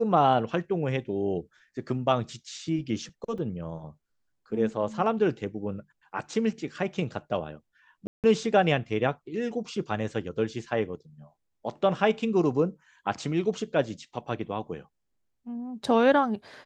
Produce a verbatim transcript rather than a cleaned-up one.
조금만 활동을 해도 이제 금방 지치기 쉽거든요. 그래서 음. 사람들 대부분 아침 일찍 하이킹 갔다 와요. 모이는 시간이 한 대략 일곱 시 반에서 여덟 시 사이거든요. 어떤 하이킹 그룹은 아침 일곱 시까지 집합하기도 하고요. 음, 저희랑